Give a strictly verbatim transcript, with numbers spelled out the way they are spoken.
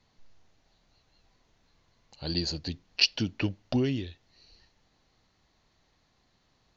алиса ты что тупая